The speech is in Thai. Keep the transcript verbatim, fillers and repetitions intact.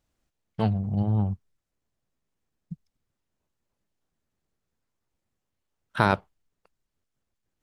อ๋อครับ